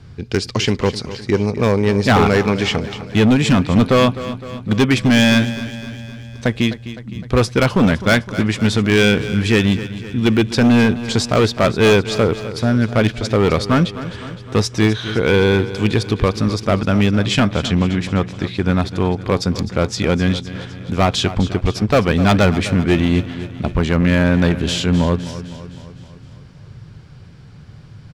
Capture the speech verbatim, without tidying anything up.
To jest osiem procent, jedno, no nie niespełna na jedną dziesiątą. Jedną dziesiątą, no to gdybyśmy taki prosty rachunek, tak? Gdybyśmy sobie wzięli, gdyby ceny przestały spa- e, przestały, ceny paliw przestały rosnąć, to z tych e, dwadzieścia procent zostałaby nam jedna dziesiąta, czyli moglibyśmy od tych jedenaście procent inflacji odjąć dwa trzy punkty procentowe i nadal byśmy byli na poziomie najwyższym od